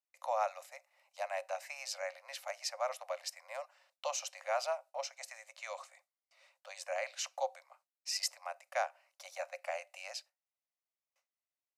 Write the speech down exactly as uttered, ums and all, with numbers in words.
άλοθη για να ενταθεί η Ισραηλινή σφαγή σε βάρος των Παλαιστινίων τόσο στη Γάζα όσο και στη Δυτική Όχθη. Το Ισραήλ σκόπιμα, συστηματικά και για δεκαετίες